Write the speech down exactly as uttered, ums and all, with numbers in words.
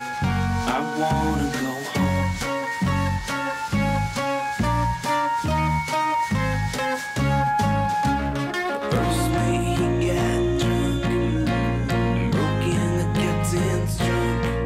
I wanna go home. First we get drunk, broken the captain's drunk.